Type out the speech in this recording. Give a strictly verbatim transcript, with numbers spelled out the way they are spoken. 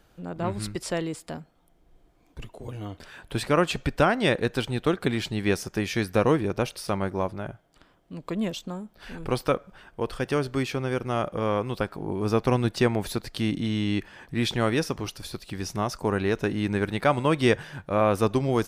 да, угу. у специалиста. Прикольно. То есть, короче, питание — это же не только лишний вес, это еще и здоровье, да, что самое главное? Ну, конечно. Просто вот хотелось бы еще, наверное, э, ну так, затронуть тему все-таки и лишнего веса, потому что все-таки весна, скоро лето, и наверняка многие э, задумываются